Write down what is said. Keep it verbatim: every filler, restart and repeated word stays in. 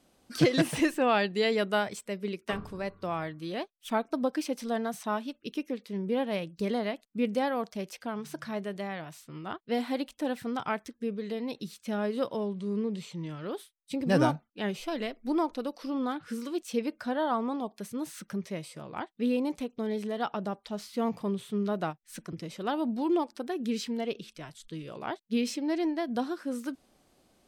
kelisesi var diye ya da işte birlikten kuvvet doğar diye farklı bakış açılarına sahip iki kültürün bir araya gelerek bir değer ortaya çıkarması kayda değer aslında. Ve her iki tarafında artık birbirlerine ihtiyacı olduğunu düşünüyoruz. Çünkü bu nok- yani şöyle bu noktada kurumlar hızlı ve çevik karar alma noktasında sıkıntı yaşıyorlar ve yeni teknolojilere adaptasyon konusunda da sıkıntı yaşıyorlar ve bu noktada girişimlere ihtiyaç duyuyorlar. Girişimlerin de daha hızlı